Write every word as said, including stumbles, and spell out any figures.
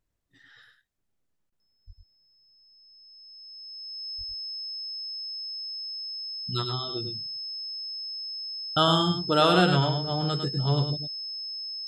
No, no, no, por ahora no, aún no, te- no,